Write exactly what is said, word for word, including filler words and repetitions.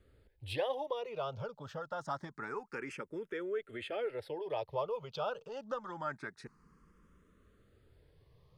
જ્યાં હું મારી રાંધણ કુશળતા સાથે પ્રયોગ કરી શકું તેવું એક વિશાળ રસોડું રાખવાનો વિચાર એકદમ રોમાંચક છે.